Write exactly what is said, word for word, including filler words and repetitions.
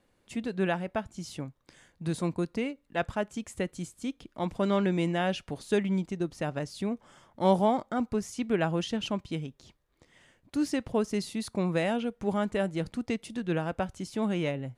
de la répartition. De son côté, la pratique statistique, en prenant le ménage pour seule unité d'observation, en rend impossible la recherche empirique. Tous ces processus convergent pour interdire toute étude de la répartition réelle.